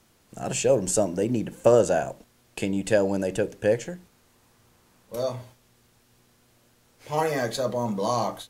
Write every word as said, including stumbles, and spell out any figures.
I'd have showed them something they need to fuzz out. Can you tell when they took the picture? Well, Pontiac's up on blocks.